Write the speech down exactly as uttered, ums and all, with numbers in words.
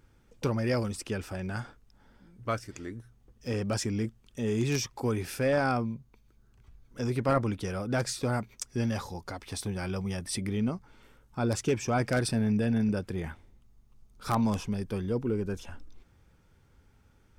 Τρομερή αγωνιστική Α1. Basket League. Ε, Basket League. Ε, ίσως κορυφαία εδώ και πάρα πολύ καιρό. Εντάξει, τώρα δεν έχω κάποια στο μυαλό μου για να τη συγκρίνω. Αλλά σκέψου, ΑΕΚ Άρης ενενήντα ένα ενενήντα τρία. Χαμός με το Λιόπουλο και τέτοια.